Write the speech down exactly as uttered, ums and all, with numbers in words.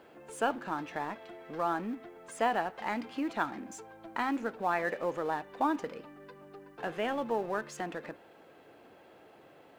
subcontract, run, setup, and queue times, and required overlap quantity. Available work center capacity